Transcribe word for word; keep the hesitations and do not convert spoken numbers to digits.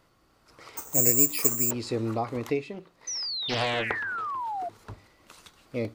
Underneath should be some documentation. We have a